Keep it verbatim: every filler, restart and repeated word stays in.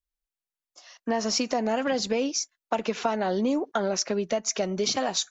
Necessiten arbres vells perquè fan el niu en les cavitats que en deixa l'escola.